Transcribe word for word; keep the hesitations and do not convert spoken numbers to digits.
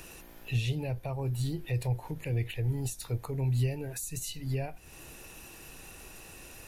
Gina Parodi est en couple avec la ministre colombienne Cecilia